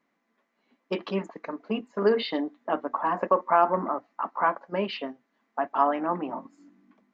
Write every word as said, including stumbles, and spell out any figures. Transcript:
It gives the complete solution of the classical problem of approximation by polynomials.